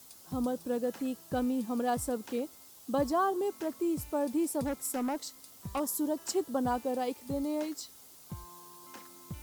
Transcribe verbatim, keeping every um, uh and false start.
हमर प्रगतिक कमी हमरा सबके बाजारमे प्रतिस्पर्धी सभक समक्ष असुरक्षित बना कऽ राखि देने अछि।